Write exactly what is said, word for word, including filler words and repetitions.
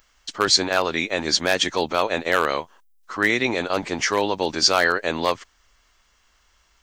personality and his magical bow and arrow, creating an uncontrollable desire and love